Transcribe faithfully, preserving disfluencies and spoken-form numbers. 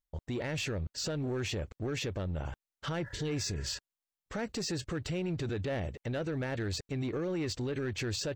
The ashram, sun worship, worship on the high places, practices pertaining to the dead, and other matters. In the earliest literature such